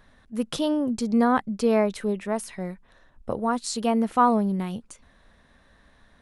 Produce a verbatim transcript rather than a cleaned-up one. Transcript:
The king did not dare to address her, but watched again the following night.